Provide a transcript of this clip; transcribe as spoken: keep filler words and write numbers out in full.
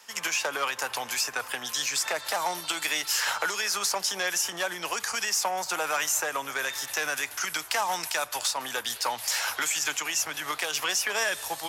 pic de chaleur est attendu cet après-midi jusqu'à quarante degrés. Le réseau Sentinelle signale une recrudescence de la varicelle en Nouvelle-Aquitaine avec plus de quarante cas pour cent mille habitants. L'Office de tourisme du Bocage-Bressuiret propose